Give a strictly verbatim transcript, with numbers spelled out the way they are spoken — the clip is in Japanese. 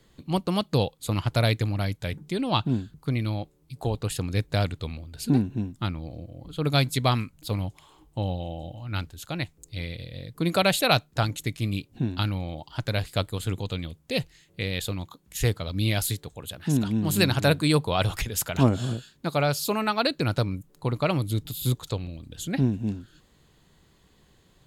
もっともっとその働いてもらいたいっていうのは、うん、国の意向としても絶対あると思うんですね、うんうん、あのそれが一番そのなんていうんですかね、えー、国からしたら短期的に、うん、あの働きかけをすることによって、えー、その成果が見えやすいところじゃないですか、うんうんうんうん、もうすでに働く意欲はあるわけですから、はいはい、だからその流れっていうのは多分これからもずっと続くと思うんですね、うんうん